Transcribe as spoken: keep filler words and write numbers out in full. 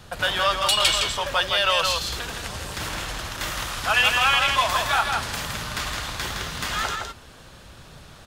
Está ayudando a uno de sus compañeros. Dale, Nico, dale, Nico, venga.